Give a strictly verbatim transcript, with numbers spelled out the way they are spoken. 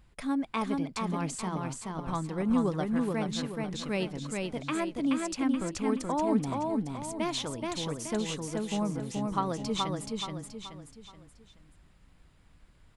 come evident to Marcella upon the renewal of her friendship with the Cravens that Anthony's temper towards all men, especially towards social reformers and politicians,